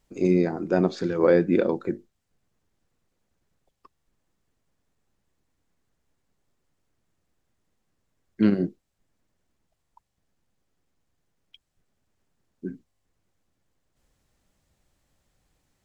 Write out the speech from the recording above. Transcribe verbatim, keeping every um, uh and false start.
ايه عندها نفس الهواية دي او كده؟ امم.